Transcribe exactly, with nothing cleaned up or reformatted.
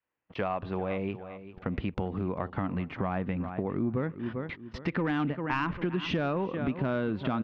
jobs away from people who are currently driving for Uber. Stick around after the show because John